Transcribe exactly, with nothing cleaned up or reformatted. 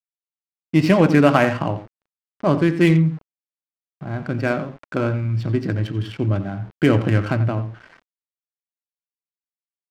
以前我觉得还好，但我最近好像更加跟兄弟姐妹出出门啊，被我朋友看到，